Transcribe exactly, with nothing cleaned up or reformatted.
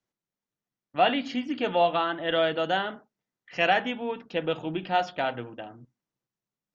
ولی چیزی که واقعا ارائه دادم خردی بود که به خوبی کسب کرده بودم.